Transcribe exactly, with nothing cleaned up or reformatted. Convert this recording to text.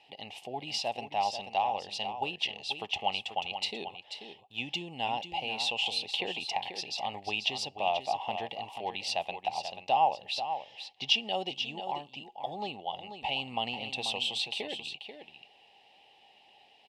forty-seven thousand dollars in wages for twenty twenty-two. You do not pay Social Security taxes on wages above one hundred forty-seven thousand dollars. Did you know that you aren't the only one paying money into Social Security?